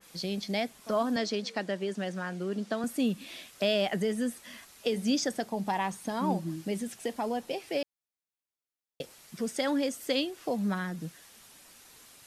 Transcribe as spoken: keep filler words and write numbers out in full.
Gente, né, torna a gente cada vez mais maduro. Então, assim, é, às vezes existe essa comparação, uhum. mas isso que você falou é perfeito. Você é um recém-formado.